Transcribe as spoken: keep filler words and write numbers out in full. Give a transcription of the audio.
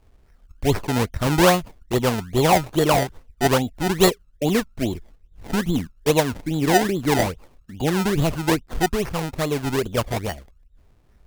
পশ্চিমে খান্ডোয়া এবং দেওয়াস জেলায় এবং পূর্বে অনুপপুর, সিধি এবং সিংরৌলি জেলায় গন্ডিভাষীদের ছোট সংখ্যালঘুদের দেখা যায়।